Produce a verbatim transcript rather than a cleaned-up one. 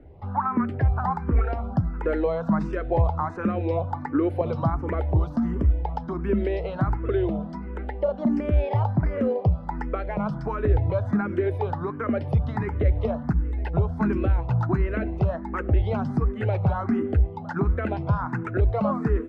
The lawyers my share, but I said I want low for the man for my broski. To be me in a play. To be me in a play. Back and I spoil it, messing and messing. Look at my ticket in the keke. Low for the man, we in a there. My biggie and soaking my carry. Look at my eye, look at my face.